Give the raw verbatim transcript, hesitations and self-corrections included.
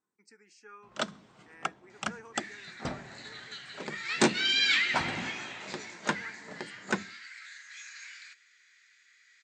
to the show, and we really hope you guys enjoy it.